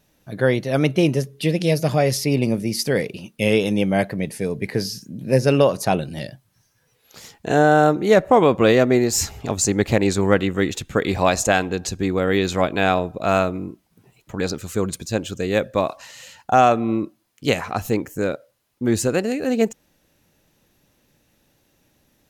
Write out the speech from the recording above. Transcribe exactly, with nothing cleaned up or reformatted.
Agreed. I mean, Dean, does, do you think he has the highest ceiling of these three in the American midfield? Because there's a lot of talent here. Um, yeah, probably. I mean, it's obviously McKennie's already reached a pretty high standard to be where he is right now. Um, he probably hasn't fulfilled his potential there yet, but um, yeah, I think that Musa. Then, then again,